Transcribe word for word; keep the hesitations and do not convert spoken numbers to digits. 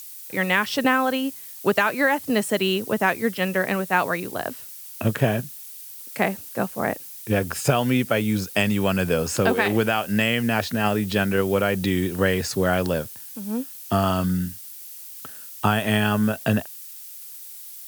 your nationality, without your ethnicity, without your gender, and without where you live. Okay. Okay, go for it. Yeah, tell me if I use any one of those. So okay. without name, nationality, gender, what I do, race, where I live. Mm-hmm. Um, I am an